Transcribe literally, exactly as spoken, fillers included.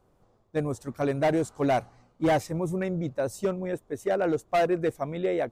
de nuestro calendario escolar y hacemos una invitación muy especial a los padres de familia y a